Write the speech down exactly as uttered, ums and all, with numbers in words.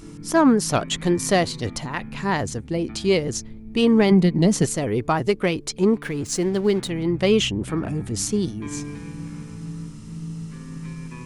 Some such concerted attack has, of late years, been rendered necessary by the great increase in the winter invasion from overseas.